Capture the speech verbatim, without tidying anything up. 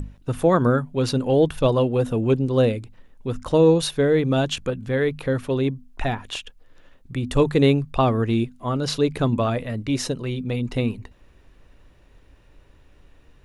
The former was an old fellow with a wooden leg, with clothes very much but very carefully patched, betokening poverty, honestly come by and decently maintained.